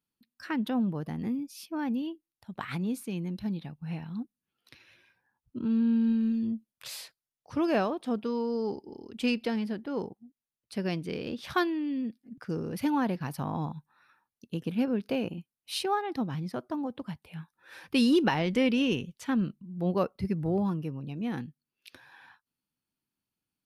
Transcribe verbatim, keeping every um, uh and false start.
칸종보다는 시완이 더 많이 쓰이는 편이라고 해요. 음 그러게요. 저도 제 입장에서도 제가 인제 현 그 생활에 가서 얘기를 해 볼 때 시완을 더 많이 썼던 것도 같아요. 근데 이 말들이 참 뭐가 되게 모호한 게 뭐냐면